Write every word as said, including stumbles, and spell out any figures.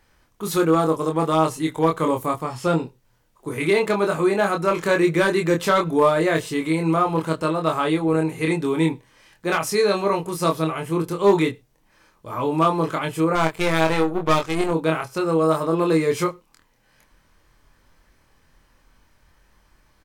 kusoo dhawaada qodobadaas iyo kuwa kale oo faahfaahsan. ku-xigeenka madaxweynaha dalka Rigathi Gachagua ayaa sheegay in maamulka talada haya uunan xirin doonin ganacsiyada muran ku saabsan canshuurta awgeed. waxa uu maamulka canshuuraha K R A ugu baaqay inuu ganacsada wada hadallo la yeesho.